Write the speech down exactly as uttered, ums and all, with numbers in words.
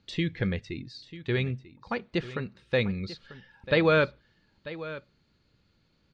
two committees two doing committees quite different doing things. Quite different things. They were they were